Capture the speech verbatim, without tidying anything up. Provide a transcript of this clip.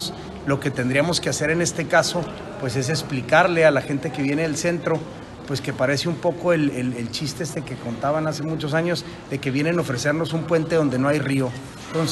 Lo que tendríamos que hacer en este caso, pues es explicarle a la gente que viene del centro, pues que parece un poco el, el, el chiste este que contaban hace muchos años, de que vienen a ofrecernos un puente donde no hay río. Entonces,